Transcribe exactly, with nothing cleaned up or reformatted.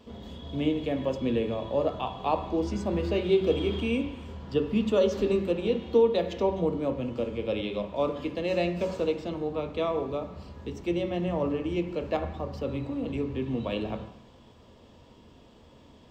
Main campus मिलेगा। और आ, आप कोशिश हमेशा ये करिए कि जब भी चॉइस फिलिंग करिए तो डेस्कटॉप मोड में ओपन करके करिएगा। और कितने रैंक तक सिलेक्शन होगा, क्या होगा, इसके लिए मैंने ऑलरेडी एक टैप आप सभी को एलियो अपडेट मोबाइल ऐप